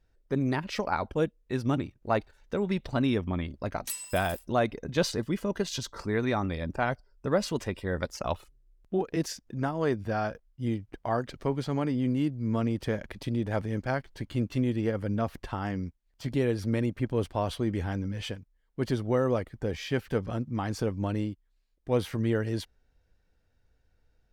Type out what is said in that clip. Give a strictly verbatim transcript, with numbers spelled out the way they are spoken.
the natural output is money. Like, there will be plenty of money, like that. Like, just if we focus just clearly on the impact, the rest will take care of itself. Well, it's not only that you aren't focused on money, you need money to continue to have the impact, to continue to have enough time to get as many people as possibly behind the mission, which is where like the shift of un- mindset of money was for me, or is